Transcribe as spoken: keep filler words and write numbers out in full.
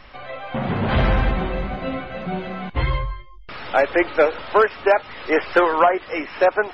I think the first step is to write a seventh